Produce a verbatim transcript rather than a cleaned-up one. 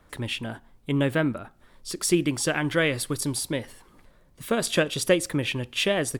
Commissioner in November, succeeding Sir Andreas Whittam-Smith. The first Church Estates Commissioner chairs the